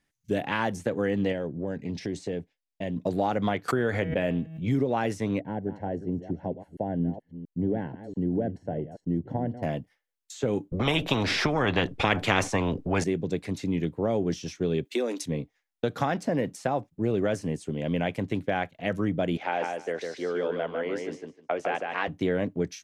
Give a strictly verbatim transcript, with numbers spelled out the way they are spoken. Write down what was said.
the ads that were in there weren't intrusive. And a lot of my career had been utilizing advertising to help fund new apps, new websites, new content. So making sure that podcasting was able to continue to grow was just really appealing to me. The content itself really resonates with me. I mean, I can think back, everybody has, has their, their serial memories. memories. And I was at Adtherent, which